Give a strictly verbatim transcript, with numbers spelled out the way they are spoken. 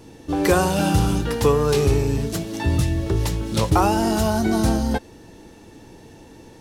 Как поэт, но она